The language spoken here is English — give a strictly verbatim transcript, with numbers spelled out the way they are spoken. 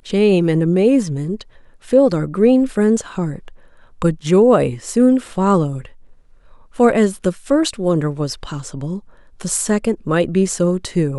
Shame and amazement filled our green friend's heart, but joy soon followed. For as the first wonder was possible, the second might be so too.